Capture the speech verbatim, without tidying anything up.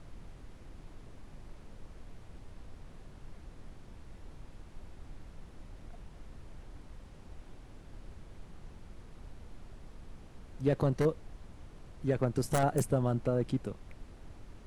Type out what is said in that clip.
¿Y a cuánto, y a cuánto está esta manta de Quito?